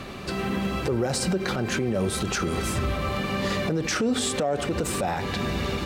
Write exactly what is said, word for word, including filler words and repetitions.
The rest of the country knows the truth. And the truth starts with the fact